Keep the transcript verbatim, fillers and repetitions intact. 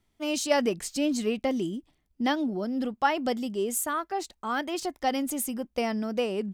ಇಂಡೋನೇಷ್ಯಾದ್ exchange ರೇಟಲ್ಲಿ ನಂಗ್ ಒಂದ್ ರೂಪಾಯಿ ಬದ್ಲಿಗೆ ಸಾಕಷ್ಟ್ ಆ ದೇಶದ್ ಕರೆನ್ಸಿ ಸಿಗುತ್ತೆ ಅನ್ನೋದೇ